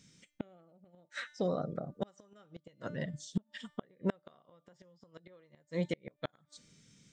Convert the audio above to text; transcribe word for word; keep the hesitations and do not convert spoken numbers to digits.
ああ、そうなんだ。ま、そんなん見てんだね。なんか私もそんな料理のやつ見てみようかな。